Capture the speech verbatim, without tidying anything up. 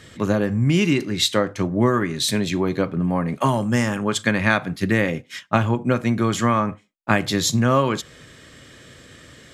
Well, that immediately start to worry as soon as you wake up in the morning. Oh man, what's going to happen today? I hope nothing goes wrong. I just know it's